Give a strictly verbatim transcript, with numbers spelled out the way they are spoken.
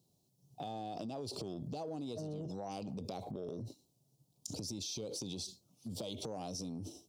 Uh, and that was cool. That one he had to do right at the back wall because his shirts are just vaporizing